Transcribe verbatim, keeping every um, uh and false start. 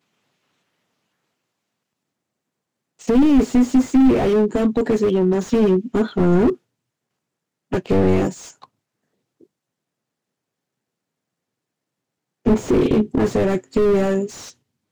Sí, sí, sí, sí, hay un campo que se llama así, ajá, para que veas. Sí, hacer actividades.